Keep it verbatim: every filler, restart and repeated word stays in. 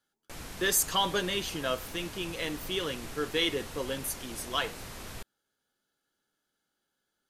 This combination of thinking and feeling pervaded Belinsky's life.